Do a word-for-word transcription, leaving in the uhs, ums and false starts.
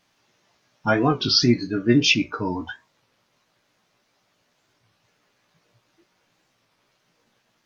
I want to see the Da Vinci Code.